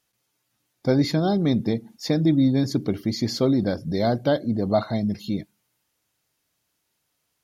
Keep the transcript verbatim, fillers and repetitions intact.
Tradicionalmente se han dividido en superficies sólidas de alta y de baja energía.